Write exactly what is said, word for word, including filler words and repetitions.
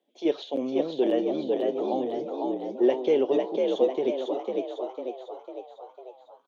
tire son nom de la ville de la Grande, laquelle recouvre son territoire.